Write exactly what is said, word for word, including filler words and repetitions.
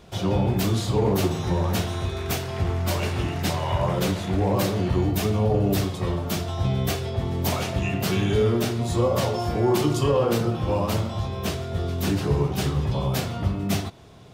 On the sort of climb, I keep my eyes wide open all the time. I keep the ends out for the time that binds, because you're mine.